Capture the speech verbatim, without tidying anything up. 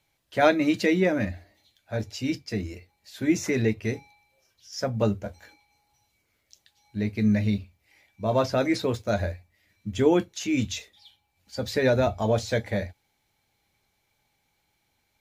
क्या नहीं चाहिए हमें? हर चीज चाहिए, सुई से लेके सब्बल तक। लेकिन नहीं, बाबा साहब ये सोचता है जो चीज सबसे ज्यादा आवश्यक है